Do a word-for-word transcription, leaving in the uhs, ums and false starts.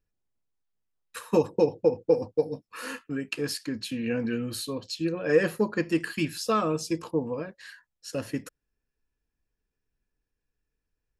Oh, oh, oh, oh, oh. Mais qu'est-ce que tu viens de nous sortir là? Il faut que tu écrives ça, hein, c'est trop vrai. Ça fait